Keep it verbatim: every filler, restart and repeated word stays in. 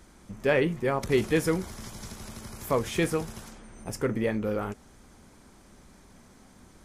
Day, the R P Dizzle. Faux Shizzle. That's got to be the end of the round.